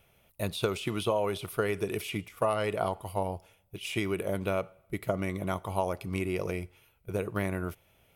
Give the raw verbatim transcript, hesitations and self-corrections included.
And so she was always afraid that if she tried alcohol, that she would end up becoming an alcoholic immediately, that it ran in her